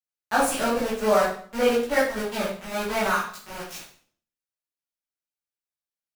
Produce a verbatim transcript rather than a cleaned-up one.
Elsie opened the door, laid it carefully in, and they ran off to the nursery.